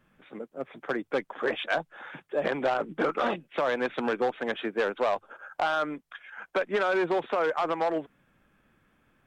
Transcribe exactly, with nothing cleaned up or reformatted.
some, that's some pretty big pressure. And um, sorry, and there's some resourcing issues there as well. Um, but, you know, there's also other models